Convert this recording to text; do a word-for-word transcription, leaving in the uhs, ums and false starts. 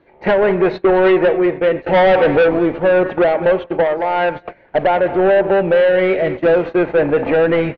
telling the story that we've been taught and that we've heard throughout most of our lives about adorable Mary and Joseph and the journey